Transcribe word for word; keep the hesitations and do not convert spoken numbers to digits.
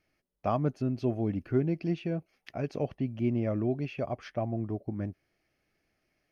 Damit sind sowohl die königliche als auch die genealogische Abstammung dokumentiert.